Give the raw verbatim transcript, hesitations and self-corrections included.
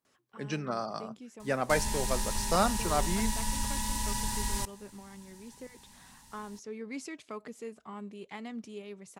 And Um, then, uh, thank you so yeah, much. na bajs to Kazakhstan, So, our Junabi. second question focuses a little bit more on your research. Um, so, your research focuses on the N M D A receptor